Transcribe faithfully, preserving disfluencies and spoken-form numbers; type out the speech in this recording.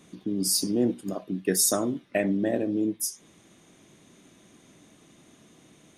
O conhecimento da aplicação é meramente